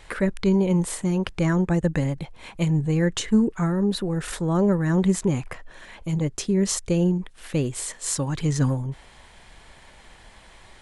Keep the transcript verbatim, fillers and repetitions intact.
crept in and sank down by the bed, and there two arms were flung around his neck, and a tear-stained face sought his own.